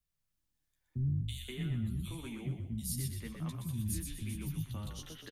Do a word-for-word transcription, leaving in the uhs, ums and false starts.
Michael Corio ist dem Amt für Zivile Luftfahrt